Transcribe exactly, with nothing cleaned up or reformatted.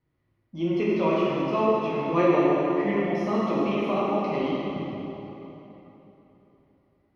現正在長洲長貴路勸和山道邊返屋企